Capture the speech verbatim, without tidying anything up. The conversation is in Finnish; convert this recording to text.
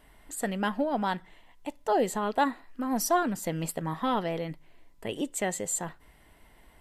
Niin mä huomaan, että toisaalta mä oon saanut sen, mistä mä haaveilin, tai itse asiassa